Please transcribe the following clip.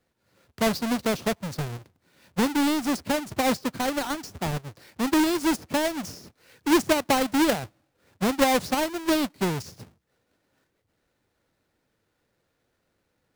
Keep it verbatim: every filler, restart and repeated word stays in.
brauchst du nicht erschrocken sein. Wenn du Jesus kennst, brauchst du keine Angst haben. Wenn du Jesus kennst, ist er bei dir. Wenn du auf seinen Weg gehst.